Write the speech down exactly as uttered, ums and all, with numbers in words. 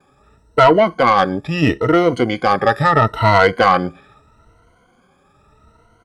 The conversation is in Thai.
แปลว่าการที่เริ่มจะมีการระแคะระคายกัน